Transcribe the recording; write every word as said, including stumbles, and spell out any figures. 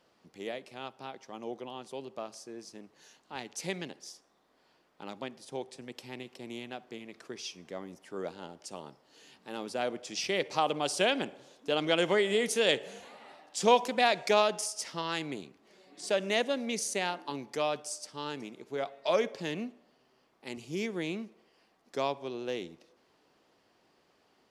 P eight car park, trying to organise all the buses, and I had ten minutes. And I went to talk to the mechanic, and he ended up being a Christian going through a hard time. And I was able to share part of my sermon that I'm going to bring you today. Talk about God's timing. So never miss out on God's timing. If we're open and hearing, God will lead.